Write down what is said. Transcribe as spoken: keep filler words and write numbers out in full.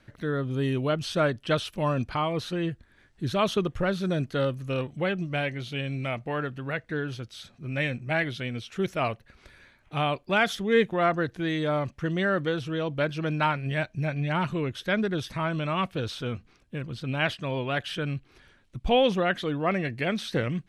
Director of the website Just Foreign Policy. He's also the president of the web magazine uh, board of directors. It's the name magazine is Truth Out. Uh, last week, Robert, the uh, premier of Israel, Benjamin Netanyahu, extended his time in office. Uh, it was a national election. The polls were actually running against him.